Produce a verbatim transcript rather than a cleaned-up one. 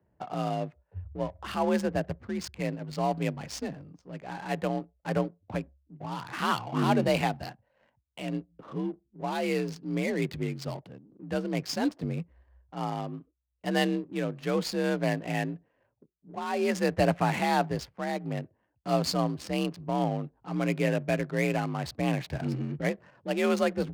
of, well, how is it that the priest can absolve me of my sins? Like I, I don't I don't quite why how how do they have that? And who why is Mary to be exalted? It doesn't make sense to me. Um, and then you know Joseph and and why is it that if I have this fragment of some saint's bone, I'm gonna get a better grade on my Spanish test, Mm-hmm. right? Like it was like this